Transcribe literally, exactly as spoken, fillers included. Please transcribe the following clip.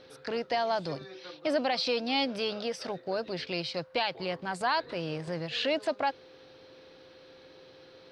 Скрытая ладонь. Из обращения деньги с рукой вышли еще пять лет назад, и завершится процесс